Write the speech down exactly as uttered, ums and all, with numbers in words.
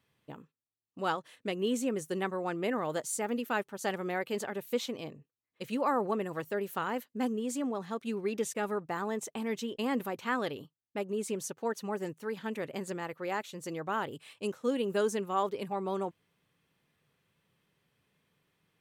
Well, magnesium is the number one mineral that seventy-five percent of Americans are deficient in. If you are a woman over thirty-five, magnesium will help you rediscover balance, energy, and vitality. Magnesium supports more than three hundred enzymatic reactions in your body, including those involved in hormonal